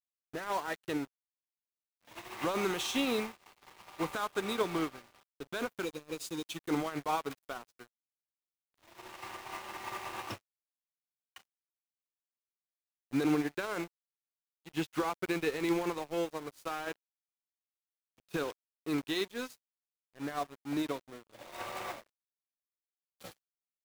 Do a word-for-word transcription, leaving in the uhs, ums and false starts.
Now I can run the machine without the needle moving. The benefit of that is so that you can wind bobbins faster. And then when you're done, you just drop it into any one of the holes on the side until it engages, and now the needle's moving.